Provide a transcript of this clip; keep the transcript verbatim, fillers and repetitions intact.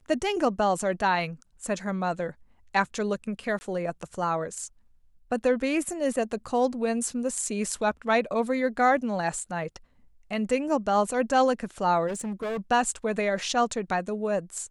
"The dingle bells are dying," said her mother, after looking carefully at the flowers. "But the reason is that the cold winds from the sea swept right over your garden last night, and dingle bells are delicate flowers and grow best where they are sheltered by the woods.